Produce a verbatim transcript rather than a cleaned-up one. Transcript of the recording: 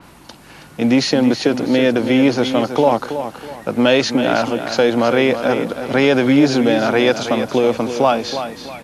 In die zin bezit het meer de wiezers van de klok. Dat meesten eigenlijk steeds maar reëerde wiezers zijn, reëerders van de kleur van het vlees.